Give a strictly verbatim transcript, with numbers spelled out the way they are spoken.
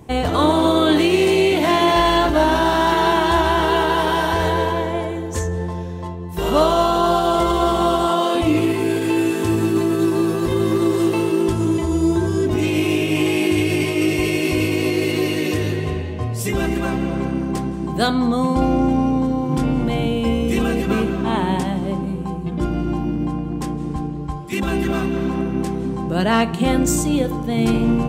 I only have eyes for you, dear. The moon may be high, but I can't see a thing.